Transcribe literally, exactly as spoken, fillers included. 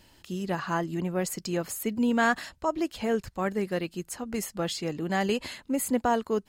raw hall university of सिडनीमा public health पढ्दै गरेकी छब्बीस वर्षीय लुनाले मिस नेपालको